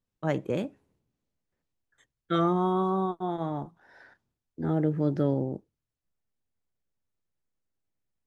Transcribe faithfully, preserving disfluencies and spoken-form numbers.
Y で。ああ、なるほど。